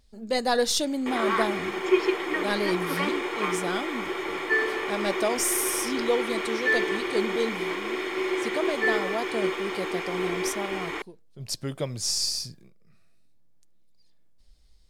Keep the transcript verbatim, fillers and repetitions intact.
Ben, dans le cheminement d'âme, dans la vie, exemple, admettons, si l'autre vient toujours t'appuyer, tu as une belle vie. C'est comme être dans le watt un peu quand ton âme sort en couple. Un petit peu comme si...